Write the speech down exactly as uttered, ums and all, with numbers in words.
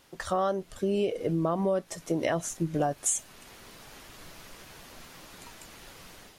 Grand Prix im Marmot den ersten Platz.